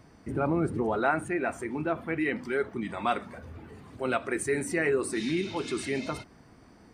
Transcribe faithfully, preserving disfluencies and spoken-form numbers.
Registramos nuestro balance de la segunda Feria de Empleo de Cundinamarca, con la presencia de doce mil ochocientas